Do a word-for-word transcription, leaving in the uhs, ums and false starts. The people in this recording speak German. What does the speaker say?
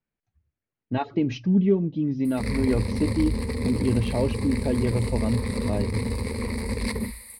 Nach dem Studium ging sie nach New York City, um ihre Schauspielkarriere voranzutreiben.